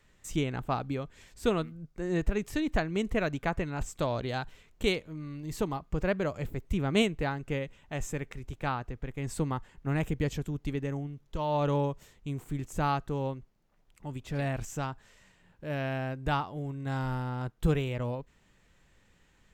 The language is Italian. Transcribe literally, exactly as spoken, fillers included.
Siena, Fabio, sono eh, tradizioni talmente radicate nella storia che mh, insomma potrebbero effettivamente anche essere criticate, perché insomma non è che piace a tutti vedere un toro infilzato o viceversa eh, da un uh, torero.